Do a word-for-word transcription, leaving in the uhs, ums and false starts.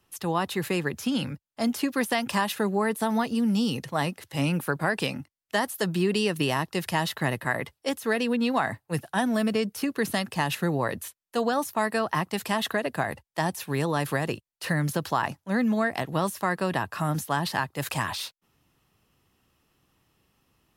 to watch your favorite team, and two percent cash rewards on what you need, like paying for parking. That's the beauty of the Active Cash credit card. It's ready when you are, with unlimited two percent cash rewards. The Wells Fargo Active Cash credit card. That's real life ready. Terms apply. Learn more at wellsfargo.com slash activecash.